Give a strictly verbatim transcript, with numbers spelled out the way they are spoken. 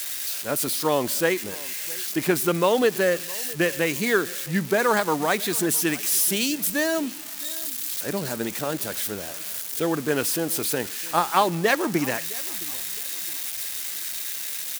That's a strong statement. Because the moment that, that they hear, you better have a righteousness that exceeds them, they don't have any context for that. There would have been a sense of saying, I'll never be that.